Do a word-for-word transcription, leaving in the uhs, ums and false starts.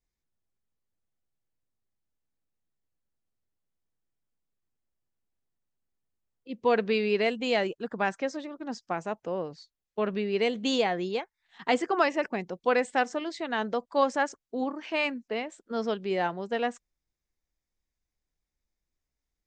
Y por vivir el día a día, lo que pasa es que eso yo creo que nos pasa a todos, por vivir el día a día, ahí sí como dice el cuento, por estar solucionando cosas urgentes, nos olvidamos de las